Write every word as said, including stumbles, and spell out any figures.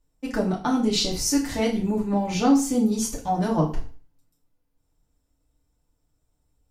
comme un des chefs secrets du mouvement janséniste en Europe.